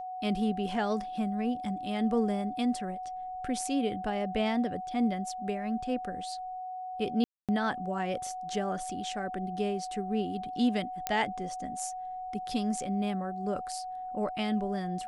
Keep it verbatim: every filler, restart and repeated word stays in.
and he beheld Henry and Anne Boleyn enter it, preceded by a band of attendants bearing tapers. It needed not Wyatt's jealousy-sharpened gaze to read, even at that distance, the king's enamored looks, or Anne Boleyn's